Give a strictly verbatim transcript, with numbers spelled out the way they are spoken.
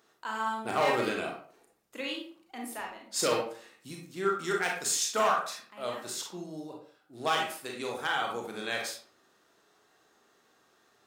Um, now, how old are they now? Three and seven. So you, you're you're at the start I of am. the school life that you'll have over the next